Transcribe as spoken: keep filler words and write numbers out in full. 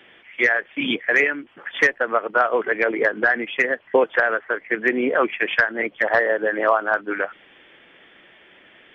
سیاسی هەرێم بچێتە بەغدا و لەگەڵ یاندانیشێ بۆ چارەسەرکردنی ئەو کێشانەی کە هەیە لە نێوان هەردوولا.